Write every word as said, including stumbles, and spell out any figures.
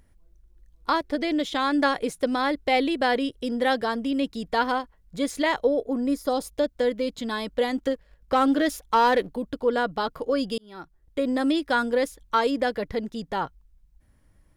हत्थ दे नशान दा इस्तेमाल पैह्‌ली बारी इंदिरा गांधी ने कीता हा जिसलै ओह् उन्नी सौ सत्ततर दे चुनाएं परैंत्त कांग्रेस आर गुट कोला बक्ख होई गेइयां ते नमीं कांग्रेस आई दा गठन कीता।